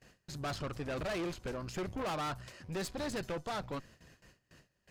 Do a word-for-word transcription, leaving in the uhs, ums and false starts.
va sortir dels rails per on circulava després de topar con